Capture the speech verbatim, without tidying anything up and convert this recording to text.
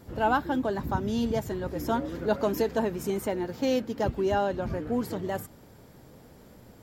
Trabajan con las familias en lo que son los conceptos de eficiencia energética, cuidado de los recursos, las